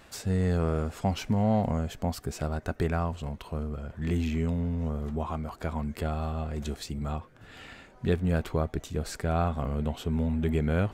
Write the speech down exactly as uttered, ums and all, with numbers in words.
C'est euh, franchement, euh, je pense que ça va taper large entre euh, Légion, euh, Warhammer quarante K, Age of Sigmar. Bienvenue à toi, petit Oscar, euh, dans ce monde de gamers.